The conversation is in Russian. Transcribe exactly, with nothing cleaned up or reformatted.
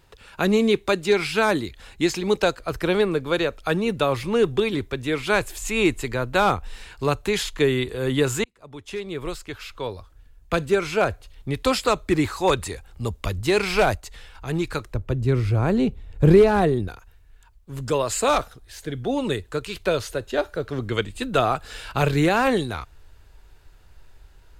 Они не поддержали, если мы так откровенно говорят, они должны были поддержать все эти года латышский язык обучения в русских школах. Поддержать. Не то, что о переходе, но поддержать. Они как-то поддержали реально. В голосах, с трибуны, в каких-то статьях, как вы говорите, да. А реально